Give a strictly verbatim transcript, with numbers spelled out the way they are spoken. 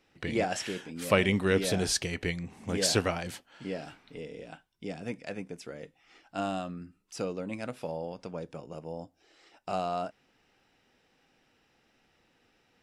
Yeah, escaping. Yeah. Fighting grips yeah. and escaping, like yeah. survive. Yeah, yeah, yeah. Yeah, I think I think that's right. Um, so learning how to fall at the white belt level. Uh,